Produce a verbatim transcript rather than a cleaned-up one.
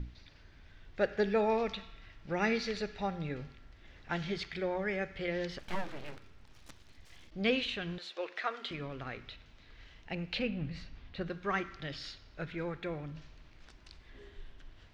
But the Lord rises upon you, and his glory appears over you. Nations will come to your light, and kings to the brightness of your dawn.